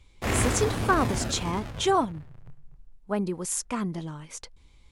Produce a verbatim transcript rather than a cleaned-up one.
Sit in Father's chair, John. Wendy was scandalised.